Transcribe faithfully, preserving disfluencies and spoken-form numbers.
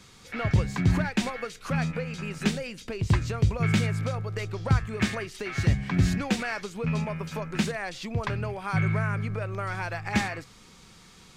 Numbers, crack mothers, crack babies, and AIDS patients. Young bloods can't spell, but they can rock you a PlayStation. Snoo Mav is whipping motherfuckers' ass. You wanna know how to rhyme? You better learn how to add.